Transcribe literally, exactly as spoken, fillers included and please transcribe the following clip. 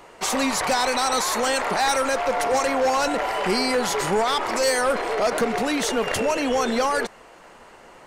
He's got it on a slant pattern at the twenty-one. He is dropped there, a completion of twenty-one yards.